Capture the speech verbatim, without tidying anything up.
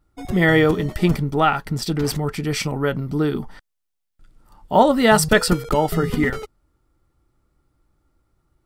Mario in pink and black instead of his more traditional red and blue. All of the aspects of golf are here.